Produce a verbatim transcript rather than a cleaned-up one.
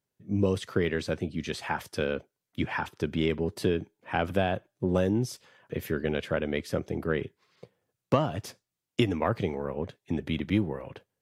most creators, I think you just have to, you have to be able to have that lens if you're going to try to make something great. But in the marketing world, in the B two B world,